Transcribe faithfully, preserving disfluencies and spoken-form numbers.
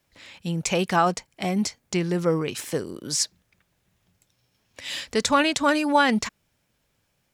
in takeout and delivery foods. The twenty twenty-one